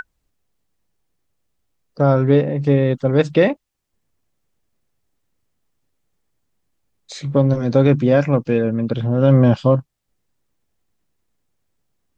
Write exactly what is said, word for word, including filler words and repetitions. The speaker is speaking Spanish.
Tal vez, que tal vez qué, sí, cuando me toque pillarlo, pero mientras no den mejor.